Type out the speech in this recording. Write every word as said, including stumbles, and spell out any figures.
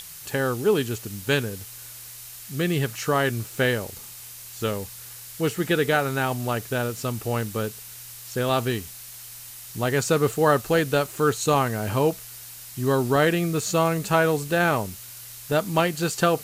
Terra really just invented. Many have tried and failed. So, wish we could have gotten an album like that at some point, but c'est la vie. Like I said before I played that first song, I hope you are writing the song titles down. That might just help